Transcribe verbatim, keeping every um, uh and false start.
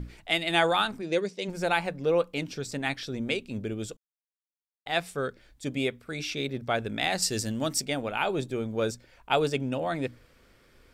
And, and ironically, there were things that I had little interest in actually making, but it was effort to be appreciated by the masses. And once again, what I was doing was I was ignoring the